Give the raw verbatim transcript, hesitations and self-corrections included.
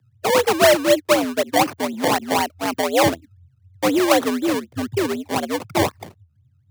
It was a very good thing that Dexter had had ample warning, for he was indeed completing one of his tasks.